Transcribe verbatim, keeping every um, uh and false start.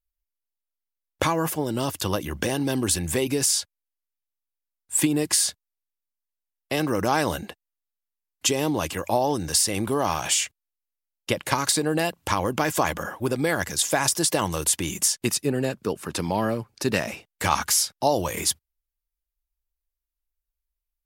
Powerful enough to let your band members in Vegas, Phoenix, and Rhode Island jam like you're all in the same garage. Get Cox Internet powered by fiber with America's fastest download speeds. It's internet built for tomorrow, today. Cox, always